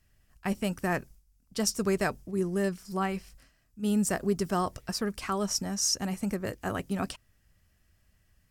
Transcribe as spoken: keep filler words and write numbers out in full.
I think that just the way that we live life means that we develop a sort of callousness, and I think of it like, you know,